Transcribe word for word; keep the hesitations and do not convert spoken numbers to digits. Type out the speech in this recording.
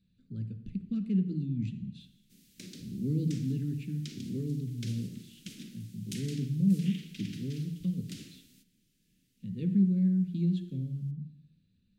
like a pickpocket of illusions. From the world of literature to the world of morals, and from the world of morals to the world of politics. And everywhere he has gone,